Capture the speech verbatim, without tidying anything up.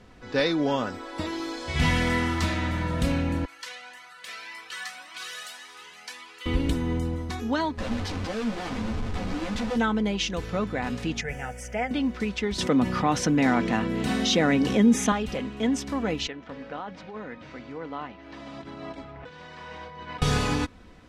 Day one. Welcome to Day One, the interdenominational program featuring outstanding preachers from across America, sharing insight and inspiration from God's Word for your life.